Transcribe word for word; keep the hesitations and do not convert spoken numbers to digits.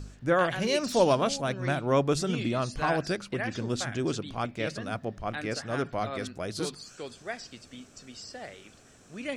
There are a handful of us, like Matt Robeson and Beyond Politics, which you can listen to as a podcast on Apple Podcasts and other podcast places. God's rescue to be to be saved. We don't